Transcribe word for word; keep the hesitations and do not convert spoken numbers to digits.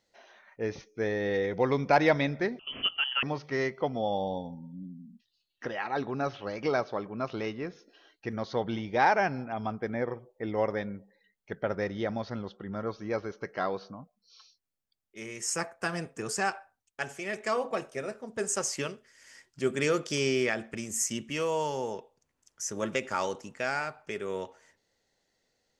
este, voluntariamente. Tenemos que como crear algunas reglas o algunas leyes que nos obligaran a mantener el orden que perderíamos en los primeros días de este caos, ¿no? Exactamente, o sea, al fin y al cabo cualquier descompensación, yo creo que al principio se vuelve caótica, pero